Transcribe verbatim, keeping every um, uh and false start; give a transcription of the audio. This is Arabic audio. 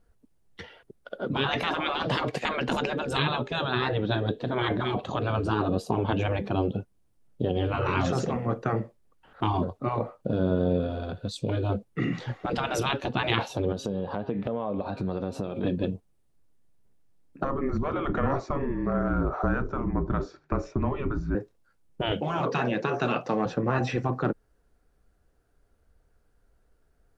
معنى كده طبعا لو انت حابب تكمل تاخد ليفلز اعلى وكده، من عادي زي ما بتتفق مع الجامعه بتاخد ليفلز اعلى، بس طبعا ما حدش بيعمل الكلام ده يعني، لا انا مش عاوز اصلا يعني. مهتم. اه. اه. آه، اسمه ايه ده؟ فانت بالنسبه لك كانت انهي احسن، بس حياه الجامعه ولا حياه المدرسه ولا ايه الدنيا؟ أنا بالنسبة لي اللي كان أحسن آه، حياة المدرسة بتاع الثانوية بالذات. مم. اولى وثانيه، ثالثه لا طبعا عشان ما حدش يفكر